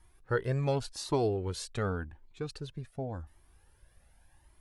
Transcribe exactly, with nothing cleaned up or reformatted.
Her inmost soul was stirred, just as before.